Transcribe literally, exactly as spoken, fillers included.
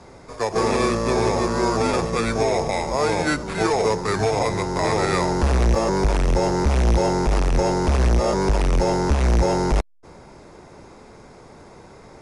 Kapal itu dari maha, ayo cio, tapi maha natanya.